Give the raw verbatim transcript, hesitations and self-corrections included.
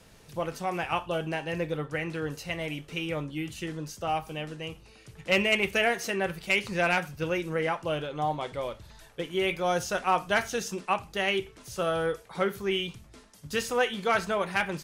By the time they upload and that, then they're going to render in ten eighty p on YouTube and stuff and everything. And then if they don't send notifications, I'd have to delete and re-upload it, and oh my god. But yeah, guys, so uh, that's just an update. So hopefully, just to let you guys know what happens.